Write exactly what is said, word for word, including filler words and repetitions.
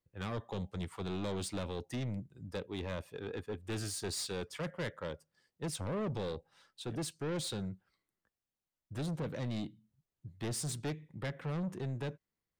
in our company for the lowest level team that we have, if, if this is his uh, track record, it's horrible. So yeah. This person doesn't have any business big background in that